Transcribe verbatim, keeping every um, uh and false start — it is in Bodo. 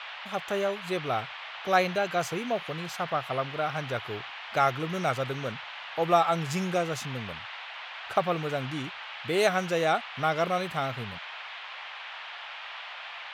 हाबथायाव जेब्ला क्लायेन्टआ गासै मावख'नि साफा खालामग्रा हान्जाखौ गाग्लोबनो नाजादोंमोन अब्ला आं जिंगा जासिनदोंमोन। खाफाल मोजां दि बे हान्जाया नागारनानै थाङाखैमोन।